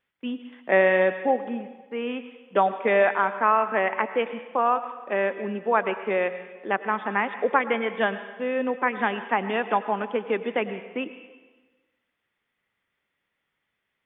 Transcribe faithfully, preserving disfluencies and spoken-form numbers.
euh, pour glisser. Donc, euh, encore euh, atterrit pas euh, au niveau avec euh, la planche à neige. Au parc Daniel Johnson, au parc Jean-Yves Faneuf, donc on a quelques buts à glisser.